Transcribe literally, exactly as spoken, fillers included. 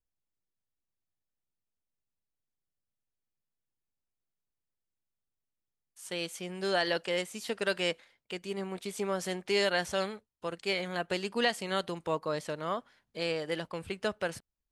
Sí, sin duda, lo que decís yo creo que, que tiene muchísimo sentido y razón, porque en la película se nota un poco eso, ¿no? Eh, de los conflictos personales